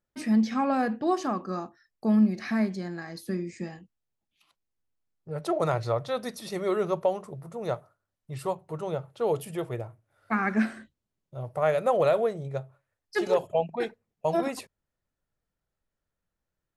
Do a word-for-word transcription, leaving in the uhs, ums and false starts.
全挑了多少个宫女太监来碎玉轩？那这我哪知道？这对剧情没有任何帮助，不重要。你说不重要，这我拒绝回答。八个。啊，八个。那我来问你一个，这不，这个黄龟黄呃龟